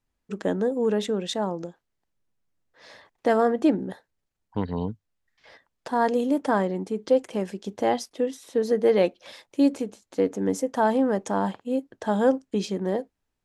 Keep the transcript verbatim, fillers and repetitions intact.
Furkan'ı uğraşa uğraşa aldı. Devam edeyim mi? Hı hı. Talihli Tahir'in titrek Tevfik'i ters türs söz ederek tir tir titretmesi tahin ve tahi, tahıl işini